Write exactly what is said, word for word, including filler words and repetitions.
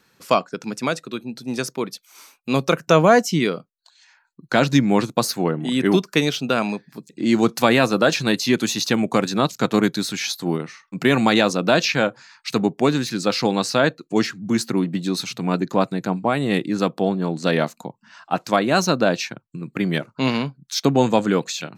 Факт, это математика, тут, тут нельзя спорить. Но трактовать ее... Каждый может по-своему. И, и тут, конечно, да, мы... И вот твоя задача найти эту систему координат, в которой ты существуешь. Например, моя задача, чтобы пользователь зашел на сайт, очень быстро убедился, что мы адекватная компания, и заполнил заявку. А твоя задача, например, угу. чтобы он вовлекся.